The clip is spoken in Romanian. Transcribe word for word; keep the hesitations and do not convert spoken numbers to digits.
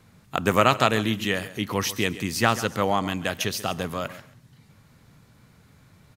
Adevărata religie îi conștientizează pe oameni de acest adevăr.